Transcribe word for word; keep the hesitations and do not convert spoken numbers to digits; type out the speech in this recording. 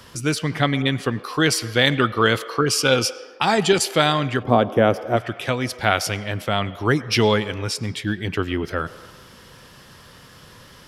This one coming in from Chris Vandergriff. Chris says, I just found your podcast after Kelly's passing and found great joy in listening to your interview with her.